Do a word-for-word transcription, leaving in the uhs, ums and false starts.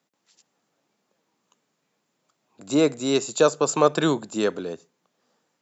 где где я сейчас посмотрю где блядь